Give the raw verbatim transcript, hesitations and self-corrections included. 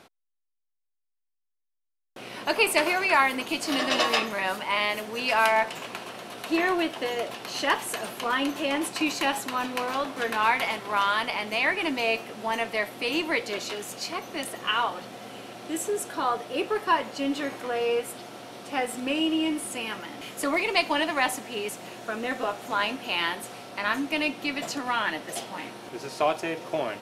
Okay, so here we are in the kitchen of the Marine Room, and we are here with the chefs of Flying Pans, two chefs, one world, Bernard and Ron, and they are going to make one of their favorite dishes. Check this out. This is called apricot ginger glazed Tasmanian salmon. So we're going to make one of the recipes from their book, Flying Pans, and I'm going to give it to Ron at this point. This is sauteed corn.